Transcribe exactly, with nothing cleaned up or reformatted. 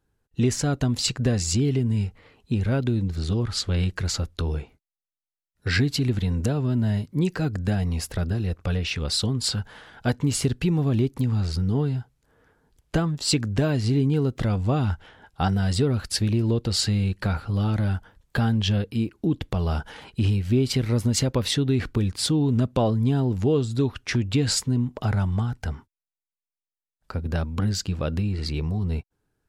Леса там всегда зеленые и радуют взор своей красотой. Жители Вриндавана никогда не страдали от палящего солнца, от нестерпимого летнего зноя. Там всегда зеленела трава, а на озерах цвели лотосы Кахлара, Канджа и Утпала, и ветер, разнося повсюду их пыльцу, наполнял воздух чудесным ароматом. Когда брызги воды из Ямуны